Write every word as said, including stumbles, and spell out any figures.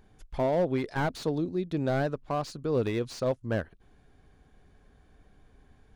Paul, we absolutely deny the possibility of self-merit.